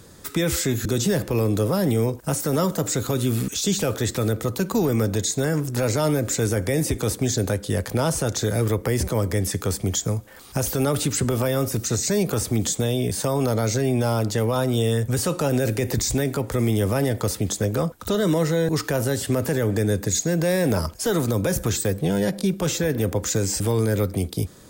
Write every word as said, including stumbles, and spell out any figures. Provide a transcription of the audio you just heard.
W pierwszych godzinach po lądowaniu astronauta przechodzi ściśle określone protokóły medyczne wdrażane przez agencje kosmiczne takie jak NASA czy Europejską Agencję Kosmiczną. Astronauci przebywający w przestrzeni kosmicznej są narażeni na działanie wysokoenergetycznego promieniowania kosmicznego, które może uszkadzać materiał genetyczny D N A, zarówno bezpośrednio, jak i pośrednio poprzez wolne rodniki.